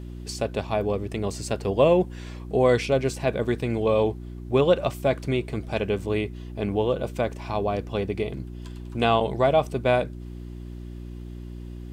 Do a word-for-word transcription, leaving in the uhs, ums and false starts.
set to high while everything else is set to low, or should I just have everything low? Will it affect me competitively, and will it affect how I play the game? Now, right off the bat,